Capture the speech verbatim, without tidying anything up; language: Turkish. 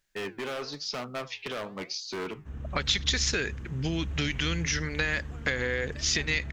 E, birazcık senden fikir almak istiyorum. Açıkçası bu duyduğun cümle e, seni